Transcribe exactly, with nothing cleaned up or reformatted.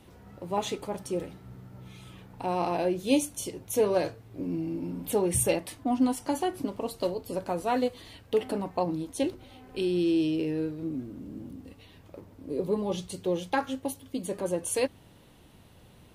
вашей квартиры. Есть целое, целый сет, можно сказать, но просто вот заказали только наполнитель. И вы можете тоже так же поступить, заказать сет.